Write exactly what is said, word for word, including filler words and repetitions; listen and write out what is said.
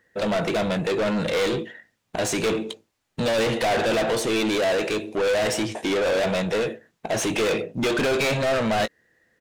automáticamente con él, así que no descarto la posibilidad de que pueda existir, obviamente, así que yo creo que es normal